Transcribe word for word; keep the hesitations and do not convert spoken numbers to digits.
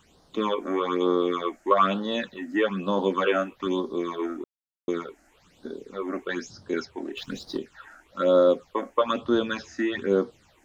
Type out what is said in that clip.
то в плані є много варіантів європейської сполучності. Пам'ятаємо всі